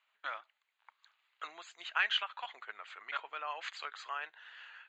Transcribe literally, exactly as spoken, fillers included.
Ja. Und musst nicht einen Schlag kochen können dafür. Mikrowelle auf, Zeugs rein.